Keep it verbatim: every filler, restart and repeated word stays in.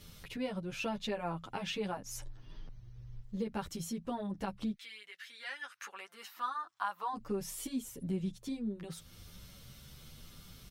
Cuillère de chat Chiraq à Shiraz. Les participants ont appliqué des prières pour les défunts avant que six des victimes ne soient